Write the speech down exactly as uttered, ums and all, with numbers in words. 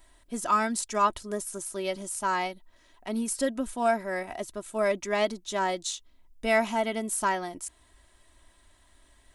His arms dropped listlessly at his side, and he stood before her as before a dread judge, bareheaded and silent.